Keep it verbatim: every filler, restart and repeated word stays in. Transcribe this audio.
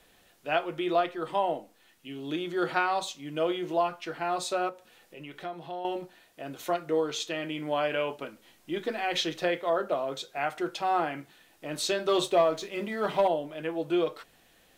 That would be like your home. You leave your house, you know you've locked your house up, and you come home and the front door is standing wide open. You can actually take our dogs after time and send those dogs into your home, and it will do a